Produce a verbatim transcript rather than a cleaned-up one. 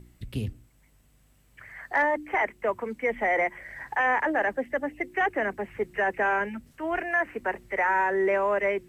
Perché? Uh, certo, con piacere. Uh, allora, questa passeggiata è una passeggiata notturna, si partirà alle ore